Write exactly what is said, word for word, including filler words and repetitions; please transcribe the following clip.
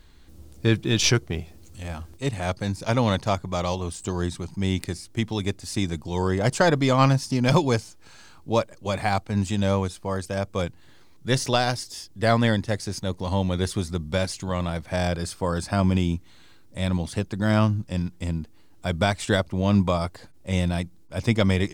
it, it shook me. Yeah, it happens. I don't want to talk about all those stories with me because people get to see the glory. I try to be honest, you know, with what what happens, you know, as far as that. But this last, down there in Texas and Oklahoma, this was the best run I've had as far as how many animals hit the ground. And, and I backstrapped one buck, and I, I think I made it.